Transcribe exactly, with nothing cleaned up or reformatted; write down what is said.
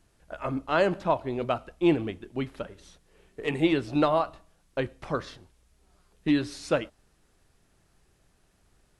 I'm, I am talking about the enemy that we face. And he is not a person. He is Satan.